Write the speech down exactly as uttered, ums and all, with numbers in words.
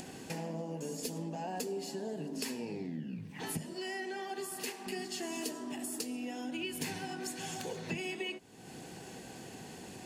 Oh, that somebody should have seen. Telling all this liquor, trying to pass me all these cups. Well, baby.